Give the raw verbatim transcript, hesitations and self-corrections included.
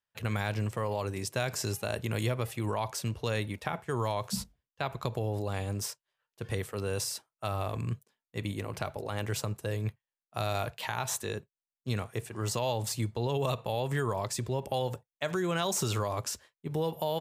I can imagine for a lot of these decks is that, you know, you have a few rocks in play, you tap your rocks, tap a couple of lands to pay for this. Um, maybe, you know, tap a land or something, uh, cast it. You know, if it resolves, you blow up all of your rocks, you blow up all of everyone else's rocks, you blow up all